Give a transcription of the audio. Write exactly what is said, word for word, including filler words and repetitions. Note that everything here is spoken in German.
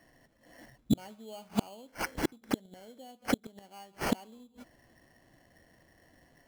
Major House gibt den Melder zu General Sully